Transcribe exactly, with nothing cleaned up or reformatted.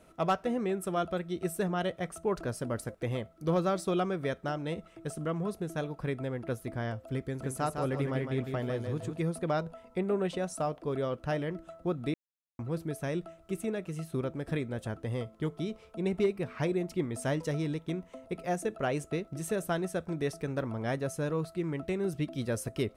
अब आते हैं मेन सवाल पर कि इससे हमारे एक्सपोर्ट कैसे बढ़ सकते हैं। दो हज़ार सोलह में वियतनाम ने इस ब्रह्मोस मिसाइल को खरीदने में इंटरेस्ट दिखाया। फिलीपींस के साथ ऑलरेडी हमारी डील फाइनलाइज हो चुकी है। उसके बाद इंडोनेशिया, साउथ कोरिया और थाईलैंड वो ब्रह्मोस मिसाइल किसी न किसी सूरत में खरीदना चाहते हैं, क्योंकि इन्हें भी एक हाई रेंज की मिसाइल चाहिए, लेकिन एक ऐसे प्राइस पे जिसे आसानी से अपने देश के अंदर मंगाया जा सके और उसकी मेंटेनेंस भी की जा सके।